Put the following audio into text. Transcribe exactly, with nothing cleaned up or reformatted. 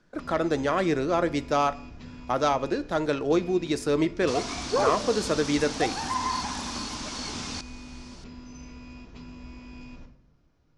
கடந்த ஞாயிறு அறிவித்தார். அதாவது தங்கள் ஓய்வூதிய சேமிப்பில் நாற்பது சதவீதத்தை